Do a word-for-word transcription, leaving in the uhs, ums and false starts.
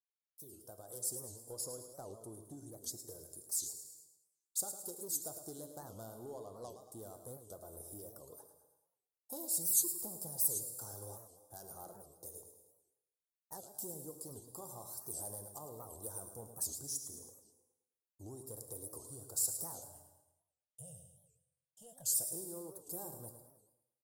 Kiiltävä esine osoittautui tyhjäksi tölkiksi. Sakke istahti lepäämään luolan lattiaa peltävälle hiekalle. Ei siis sittenkään seikkailua, hän harmitteli. Äkkiä jokin kahahti hänen allaan ja hän pomppasi pystyyn. Luikerteliko hiekassa käärme? Ei, hiekassa ei ollut käärme,